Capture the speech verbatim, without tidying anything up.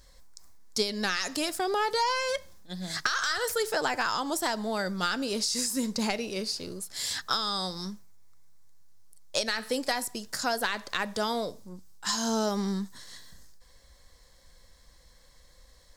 did not get from my dad. Mm-hmm. I honestly feel like I almost have more mommy issues than daddy issues. Um, and I think that's because I, I don't... Um,